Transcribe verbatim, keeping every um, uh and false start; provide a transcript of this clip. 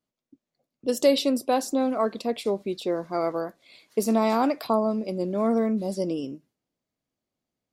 The station's best-known architectural feature, however, is an Ionic column in the northern mezzanine.